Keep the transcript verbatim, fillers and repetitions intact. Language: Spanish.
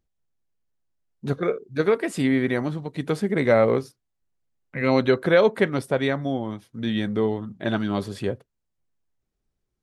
Yo creo, yo creo que sí, viviríamos un poquito segregados. Digamos, yo creo que no estaríamos viviendo en la misma sociedad.